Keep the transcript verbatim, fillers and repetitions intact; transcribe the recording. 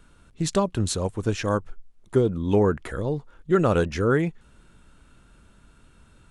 He stopped himself with a sharp, "Good Lord, Carol, you're not a jury."